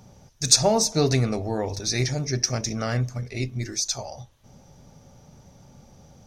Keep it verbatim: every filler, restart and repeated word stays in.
The tallest building in the world is eight hundred twenty-nine point eight meters tall.